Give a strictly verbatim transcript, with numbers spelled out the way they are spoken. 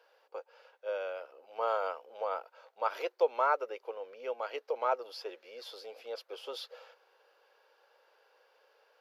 Uma, uma, uma retomada da economia, uma retomada dos serviços, enfim, as pessoas